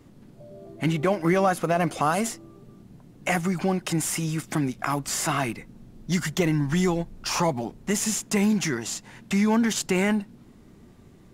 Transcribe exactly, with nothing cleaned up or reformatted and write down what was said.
And you don't realize what that implies? Everyone can see you from the outside. You could get in real trouble. This is dangerous. Do you understand?